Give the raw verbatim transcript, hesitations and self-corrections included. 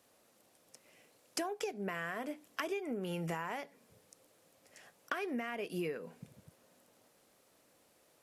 Don't get mad. I didn't mean that. I'm mad at you.